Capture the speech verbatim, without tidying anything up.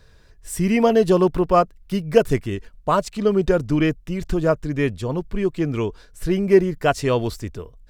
সিরিমানে জলপ্রপাত কিগ্গা থেকে পাঁচ কিলোমিটার দূরে তীর্থযাত্রীদের জনপ্রিয় কেন্দ্র শ্রীঙ্গেরির কাছে অবস্থিত।